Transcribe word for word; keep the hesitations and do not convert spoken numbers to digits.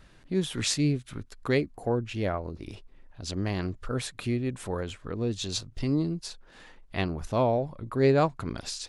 He was received with great cordiality as a man persecuted for his religious opinions, and withal a great alchemist.